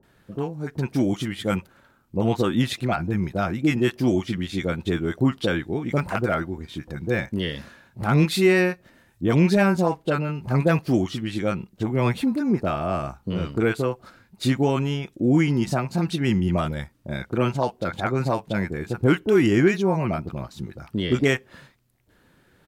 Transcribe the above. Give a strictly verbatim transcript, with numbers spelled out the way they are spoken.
하여튼 주 오십이 시간 넘어서 일시키면 안 됩니다. 이게 이제 주 오십이 시간 제도의 골자이고 이건 다들 알고 계실 텐데 예. 당시에 영세한 사업자는 당장 주 오십이 시간 적용하기 힘듭니다. 음. 그래서 직원이 오 인 이상 삼십 인 미만의 그런 사업장, 작은 사업장에 대해서 별도의 예외 조항을 만들어 놨습니다. 예. 그게